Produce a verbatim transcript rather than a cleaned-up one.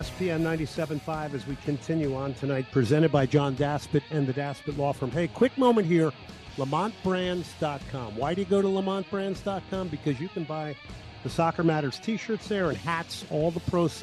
E S P N ninety-seven point five as we continue on tonight, presented by John Daspit and the Daspit Law Firm. Hey, quick moment here, Lamont Brands dot com. Why do you go to Lamont Brands dot com? Because you can buy the Soccer Matters t-shirts there and hats, all the proceeds